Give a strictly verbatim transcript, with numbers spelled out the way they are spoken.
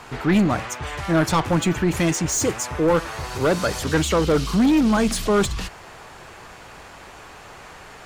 green lights. In our top one, two, three fantasy sits or red lights. We're going to start with our green lights first.